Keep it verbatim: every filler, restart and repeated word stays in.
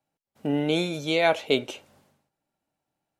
Nioheirthig.